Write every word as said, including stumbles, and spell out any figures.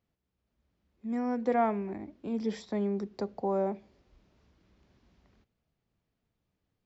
мелодрамы или что нибудь такое